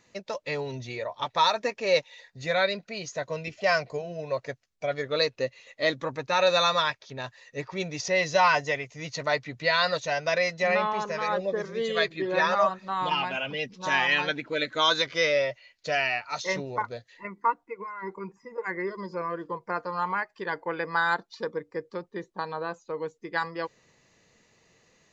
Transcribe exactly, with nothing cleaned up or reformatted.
e un giro. A parte che girare in pista con di fianco uno che, tra virgolette, è il proprietario della macchina e quindi se esageri ti dice vai più piano, cioè andare a girare in No, pista e avere no, è uno che ti dice vai più terribile, piano, no, no, no, ma veramente, no, cioè, è ma una di quelle cose che, cioè, E, infa- assurde. e infatti, guarda, considera che io mi sono ricomprata una macchina con le marce perché tutti stanno adesso con questi cambi